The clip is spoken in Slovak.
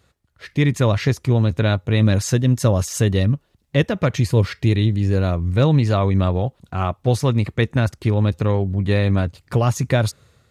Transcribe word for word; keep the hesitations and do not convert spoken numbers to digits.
štyri celé šesť kilometra, priemer sedem celé sedem. Etapa číslo štyri vyzerá veľmi zaujímavo a posledných pätnásť kilometrov bude mať klasikárske